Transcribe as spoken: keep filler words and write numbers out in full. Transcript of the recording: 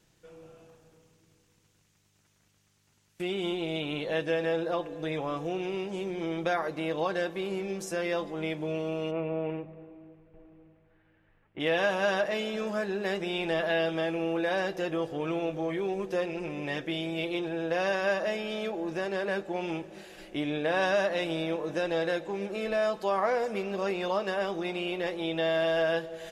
في أدنى الأرض وهم من بعد غلبهم سيغلبون يا أيها الذين آمنوا لا تدخلوا بيوت النبي إلا أن يؤذن لكم إلا أن يؤذن لكم إلى طعام غير ناظرين إناه